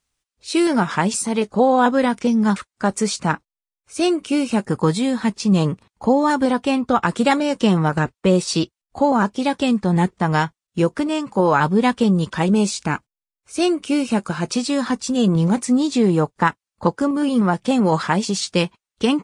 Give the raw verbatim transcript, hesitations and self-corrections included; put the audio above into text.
州が廃止され高油県が復活した。せんきゅうひゃくごじゅうはちねん、高油県と明名県は合併し、高明県となったが、翌年高油県に改名した。せんきゅうひゃくはちじゅうはちねんにがつにじゅうよっか、国務院は県を廃止して、県